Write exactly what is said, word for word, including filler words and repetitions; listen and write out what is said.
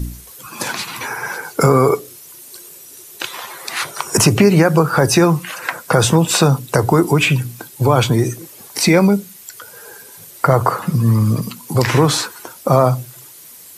Теперь я бы хотел коснуться такой очень важной темы, как вопрос о